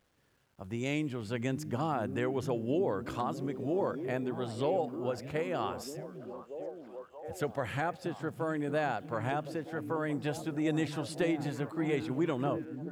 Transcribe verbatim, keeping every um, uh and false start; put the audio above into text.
of the angels against God. There was a war, cosmic war, and the result was chaos. And so perhaps it's referring to that. Perhaps it's referring just to the initial stages of creation. We don't know.